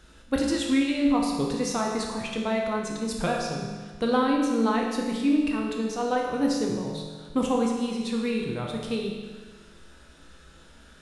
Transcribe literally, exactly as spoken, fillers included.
But it is really impossible to decide this question by a glance at his person. The lines and lights of the human countenance are like other symbols, not always easy to read without a key.